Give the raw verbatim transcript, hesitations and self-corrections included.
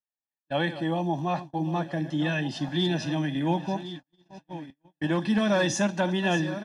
La vez que vamos más con más cantidad de disciplinas, si no me equivoco. Pero quiero agradecer también al,